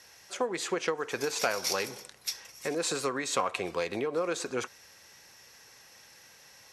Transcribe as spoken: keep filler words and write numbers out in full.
That's where we switch over to this style blade, and this is the resaw king blade. And you'll notice that there's